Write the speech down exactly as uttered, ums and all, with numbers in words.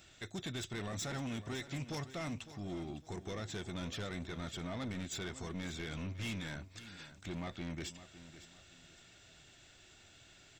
Ecute despre lansarea unui proiect important cu Corporația Financiară Internațională menit să reformeze în bine climatul investiției.